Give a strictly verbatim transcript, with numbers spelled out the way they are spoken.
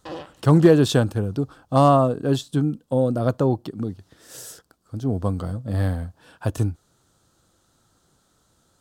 경비 아저씨한테라도 아 아저씨 좀 어, 나갔다 올게 뭐 그건 좀 오반가요? 예, 하여튼